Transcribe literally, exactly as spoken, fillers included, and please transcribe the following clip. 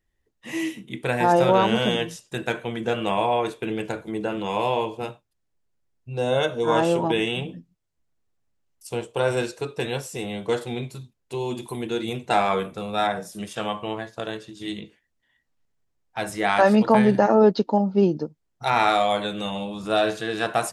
Ir pra Ah, eu amo também. restaurante, tentar comida nova, experimentar comida nova, né? Eu Ah, acho eu amo bem. também. São os prazeres que eu tenho, assim. Eu gosto muito do, de comida oriental, então, ah, se me chamar pra um restaurante de Vai me asiático, qualquer. convidar ou eu te convido? Ah, olha, não, já, já já tá